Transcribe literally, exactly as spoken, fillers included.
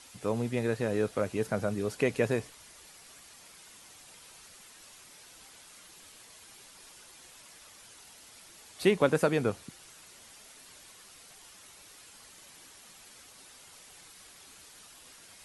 Todo muy bien, gracias a Dios, por aquí descansando. ¿Y vos qué? ¿Qué haces? Sí, ¿cuál te estás viendo?